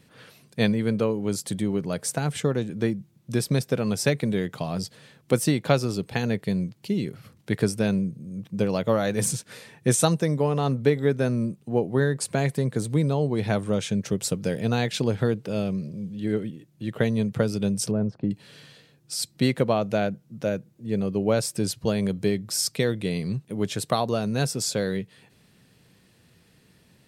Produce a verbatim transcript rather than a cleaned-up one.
And even though it was to do with like staff shortage, they dismissed it on a secondary cause. But see, it causes a panic in Kyiv, because then they're like, all right, is, is something going on bigger than what we're expecting? Because we know we have Russian troops up there. And I actually heard um, U- Ukrainian President Zelensky speak about that, that, you know, the West is playing a big scare game, which is probably unnecessary.